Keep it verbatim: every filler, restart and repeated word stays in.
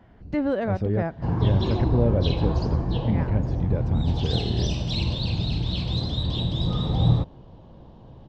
Det ved jeg altså, godt, du jeg, kan. Ja, jeg kan bedre relatere til det, end jeg kan til de der tegneserier.